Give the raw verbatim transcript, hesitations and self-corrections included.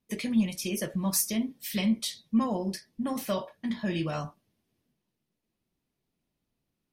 the communities of Mostyn, Flint, Mold, Northop and Holywell.